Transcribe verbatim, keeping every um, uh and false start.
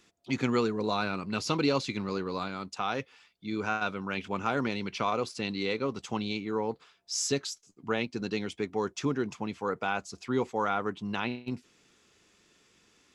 you can really rely on him. Now, somebody else you can really rely on, Ty, you have him ranked one higher, Manny Machado, San Diego, the twenty-eight-year-old, sixth ranked in the Dingers Big Board, two hundred twenty-four at bats, a three oh four average, nine